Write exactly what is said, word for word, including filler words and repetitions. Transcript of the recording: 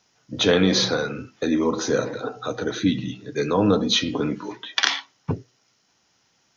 Janice Hahn è divorziata, ha tre figli ed è nonna di cinque nipoti.